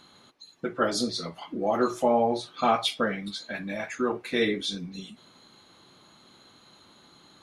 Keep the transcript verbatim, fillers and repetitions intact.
The presence of waterfalls, hot springs, and natural caves in the